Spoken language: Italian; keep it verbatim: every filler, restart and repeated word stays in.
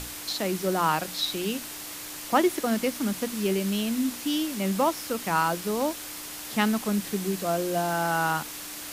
a isolarci, quali secondo te sono stati gli elementi, nel vostro caso, che hanno contribuito al